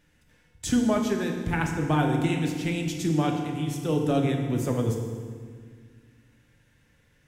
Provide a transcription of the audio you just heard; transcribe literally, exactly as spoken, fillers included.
Too much of it passed him by. The game has changed too much, and he's still dug in with some of the